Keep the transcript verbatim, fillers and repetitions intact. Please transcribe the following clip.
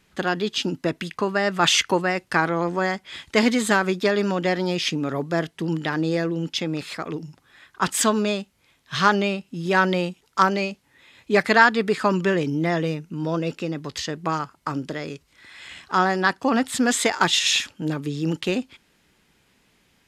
Tradiční Pepíkové, Vaškové, Karlové tehdy záviděli modernějším Robertům, Danielům či Michalům. A co my? Hany, Jany,Any? Jak rádi bychom byli Nelly, Moniky nebo třeba Andrej. Ale nakonec jsme si až na výjimky